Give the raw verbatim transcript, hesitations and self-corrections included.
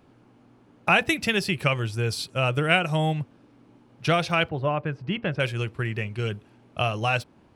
I think Tennessee covers this. Uh, they're at home. Josh Heupel's offense, defense actually looked pretty dang good uh, last